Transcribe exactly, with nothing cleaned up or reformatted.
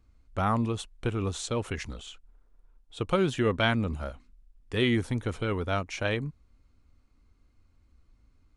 Boundless, pitiless selfishness. Suppose you abandon her. Dare you think of her without shame?